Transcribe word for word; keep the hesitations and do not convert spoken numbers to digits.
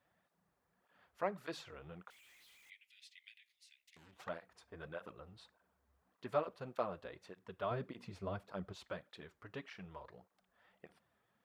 Frank Visseren and University Medical Center Utrecht in the Netherlands developed and validated the Diabetes Lifetime Perspective prediction model.